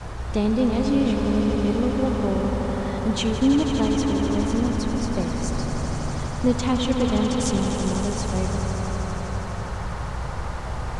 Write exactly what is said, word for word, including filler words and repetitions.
Standing as usual in the middle of the hall and choosing the place where the resonance was best, Natasha began to sing her mother's favourite.